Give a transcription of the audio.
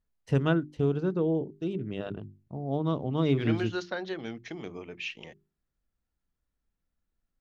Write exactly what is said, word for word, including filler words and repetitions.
Temel teoride de o değil mi yani? Ama ona ona evrilecek. Günümüzde sence mümkün mü böyle bir şey yani?